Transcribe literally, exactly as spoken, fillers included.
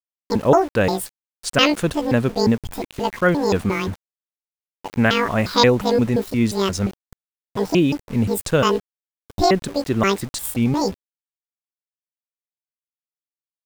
In old days, Stanford had never been a particular crony of mine. Now I hailed him with enthusiasm, and he, in his turn, appeared to be delighted to see me.